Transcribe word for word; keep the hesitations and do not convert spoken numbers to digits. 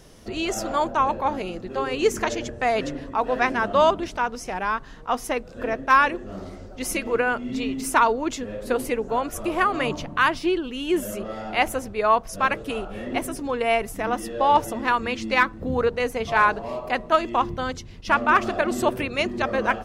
Isso não está ocorrendo. Então é isso que a gente pede ao governador do estado do Ceará, ao secretário de, segura... de, de saúde, o seu Ciro Gomes, que realmente agilize essas biópsias para que essas mulheres elas possam realmente ter a cura desejada, que é tão importante. Já basta pelo sofrimento que a